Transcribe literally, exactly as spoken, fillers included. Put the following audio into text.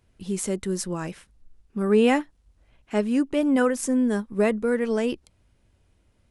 he said to his wife. "Maria, have you been noticing the redbird of late?"